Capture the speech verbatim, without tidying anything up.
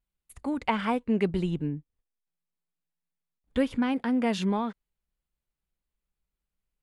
ist gut erhalten geblieben. Durch mein Engagement